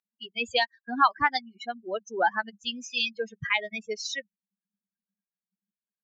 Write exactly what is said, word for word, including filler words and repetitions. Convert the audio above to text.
比那些很好看的女生博主啊，他们精心就是拍的那些视频。